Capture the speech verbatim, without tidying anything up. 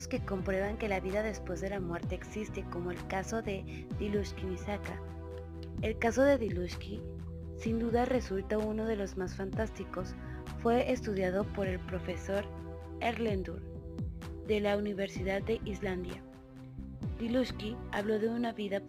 que comprueban que la vida después de la muerte existe, como el caso de Dilushki Misaka. El caso de Dilushki, sin duda resulta uno de los más fantásticos. Fue estudiado por el profesor Erlendur de la Universidad de Islandia. Dilushki habló de una vida